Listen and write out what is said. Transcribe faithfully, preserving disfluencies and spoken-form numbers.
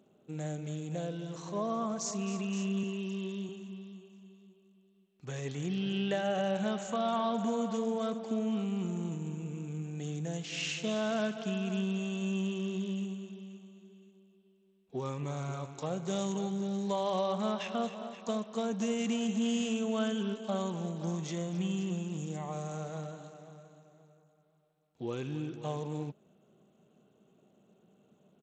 من الخاسرين بل الله فاعبد وكن من الشاكرين وما قدروا الله حق قدره والأرض جميعا والأرض